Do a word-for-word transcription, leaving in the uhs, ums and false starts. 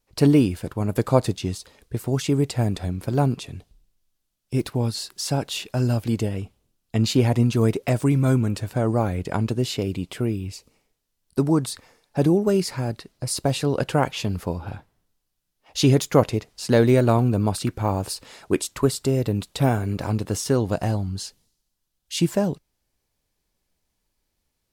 to leave at one of the cottages before she returned home for luncheon. It was such a lovely day, and she had enjoyed every moment of her ride under the shady trees. The woods had always had a special attraction for her. She had trotted slowly along the mossy paths which twisted and turned under the silver elms. She felt